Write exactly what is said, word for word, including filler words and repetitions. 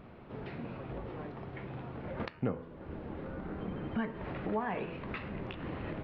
No. But why?